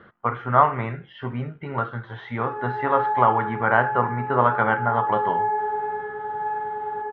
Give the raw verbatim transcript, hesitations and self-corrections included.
Personalment, sovint tinc la sensació de ser l'esclau alliberat del mite de la caverna de Plató.